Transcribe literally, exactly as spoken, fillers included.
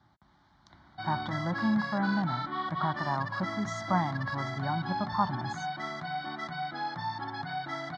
After looking for a minute, the crocodile quickly sprang towards the young hippopotamus.